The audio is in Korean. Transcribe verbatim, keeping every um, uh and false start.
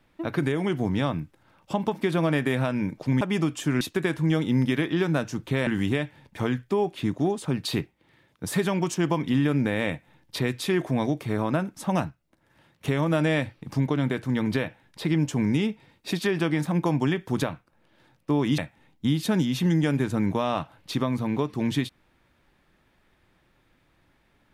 그 내용을 보면 헌법 개정안에 대한 국민 합의 도출 십 대 대통령 임기를 일 년 단축해를 위해 별도 기구 설치, 새 정부 출범 일 년 내에 제칠 공화국 개헌안 성안, 개헌안의 분권형 대통령제, 책임 총리, 실질적인 삼권 분립 보장, 또 이천이십육 년 대선과 지방선거 동시